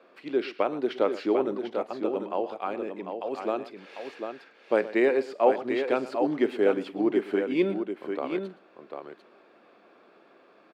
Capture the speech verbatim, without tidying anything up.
viele spannende Stationen, unter anderem auch eine im Ausland, bei der es auch nicht ganz ungefährlich wurde für ihn und damit